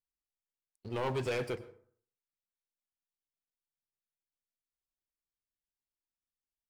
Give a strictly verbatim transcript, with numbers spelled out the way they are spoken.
اللي هو بدايته.